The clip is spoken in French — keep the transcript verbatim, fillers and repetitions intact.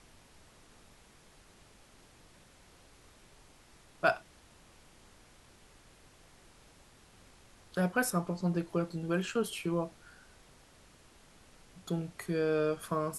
Bah, après, c'est important de découvrir de nouvelles choses, tu vois. Donc, euh, enfin,